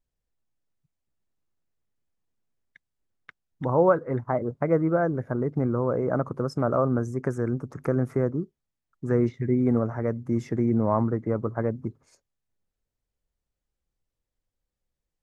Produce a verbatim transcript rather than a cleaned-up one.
ما هو الح... الحاجة دي بقى اللي خلتني اللي هو ايه، انا كنت بسمع الاول مزيكا زي اللي انت بتتكلم فيها دي، زي شيرين والحاجات دي، شيرين وعمرو دياب والحاجات دي.